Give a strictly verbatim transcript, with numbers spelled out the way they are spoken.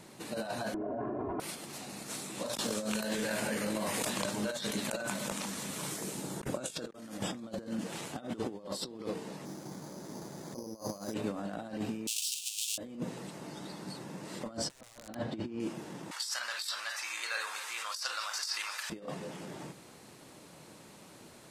فلا هادي له وأشهد أن لا إله إلا الله وحده لا شريك له وأشهد أن محمدا عبده ورسوله صلى الله عليه وعلى آله ومن سار على نهجه واستنى بسنته إلى يوم الدين وسلم تسليما كثيرا.